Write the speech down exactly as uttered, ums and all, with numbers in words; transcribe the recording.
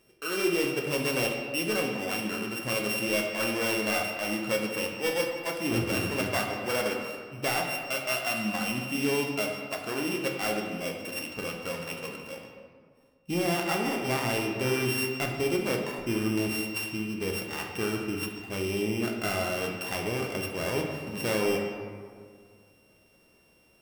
early days of the pandemic, even a grinder, just kind of to see, like, are you wearing a mask? Are you COVID safe? Well, what, what's the use? That's like that, whatever. That's a, a, a minefield of fuckery that I would love to see put on film and COVID film. Yeah, I won't lie. There's a bit of a queerness to this actor who's playing uh, Tyler as well. So